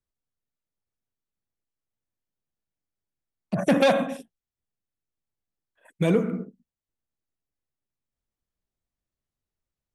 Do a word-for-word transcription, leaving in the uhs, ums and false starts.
ماله؟